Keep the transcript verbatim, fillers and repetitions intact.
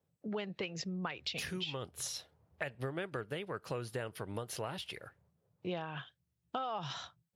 when things might change. Two months. And remember, they were closed down for months last year. Yeah. Oh,